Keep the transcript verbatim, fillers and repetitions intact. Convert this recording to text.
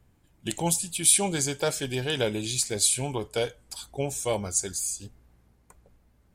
Les constitutions des États fédérés et la législation doivent être conformes à celles-ci.